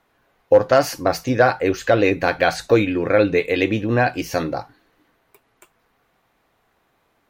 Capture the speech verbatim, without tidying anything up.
Hortaz, Bastida euskal eta gaskoi lurralde elebiduna izan da.